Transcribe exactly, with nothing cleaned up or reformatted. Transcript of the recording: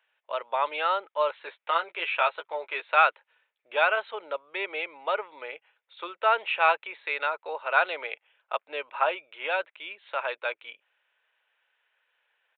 और बामियान और सिस्तान के शासकों के साथ ग्यारह सौ नब्बे में मर्व में सुल्तान शाह की सेना को हराने में अपने भाई घियाथ की सहायता की।